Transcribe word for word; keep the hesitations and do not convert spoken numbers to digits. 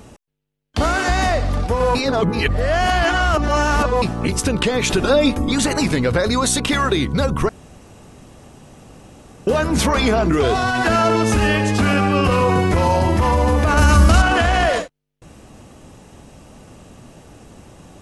Instant cash today? Use anything of value as security. No credit. one three hundred. one six six triple oh. Call mobile money.